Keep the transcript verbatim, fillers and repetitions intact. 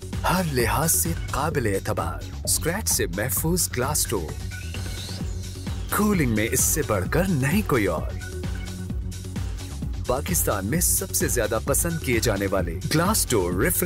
हर लिहाज से काबिल एतबार, स्क्रैच से महफूज ग्लास डोर, कूलिंग में इससे बढ़कर नहीं कोई और। पाकिस्तान में सबसे ज्यादा पसंद किए जाने वाले ग्लास डोर